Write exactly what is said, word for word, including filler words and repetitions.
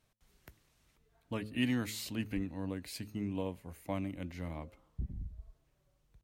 Like eating or sleeping, or like seeking love or finding a job.